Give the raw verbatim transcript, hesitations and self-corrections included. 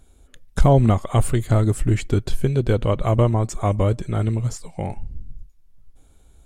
Kaum nach Afrika geflüchtet, findet er dort abermals Arbeit in einem Restaurant.